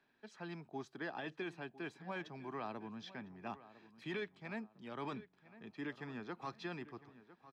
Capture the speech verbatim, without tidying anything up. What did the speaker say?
살림 고수들의 알뜰살뜰 생활 정보를 알아보는 시간입니다. 뒤를 캐는 여러분, 뒤를 캐는 여자 곽지연 리포터.